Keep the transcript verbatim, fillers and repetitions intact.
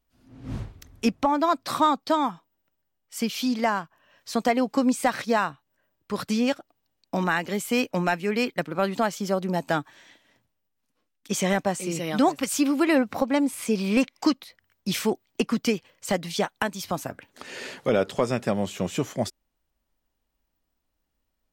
Et pendant trente ans, ces filles-là sont allées au commissariat pour dire « on m'a agressée, on m'a violée, la plupart du temps à six heures du matin ». Il ne s'est rien passé. Rien Donc, passé. Si vous voulez, le problème, c'est l'écoute. Il faut écouter, ça devient indispensable. Voilà, trois interventions sur France